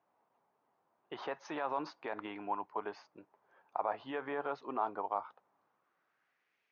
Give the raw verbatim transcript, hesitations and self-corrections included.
Ich hetze ja sonst gern gegen Monopolisten, aber hier wäre es unangebracht.